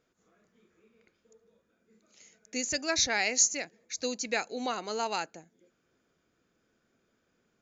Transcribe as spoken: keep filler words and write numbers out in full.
ты соглашаешься что у тебя ума маловата